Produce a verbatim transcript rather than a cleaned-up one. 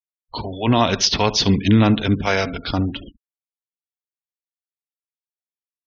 Corona als Tor zum Inland Empire bekannt.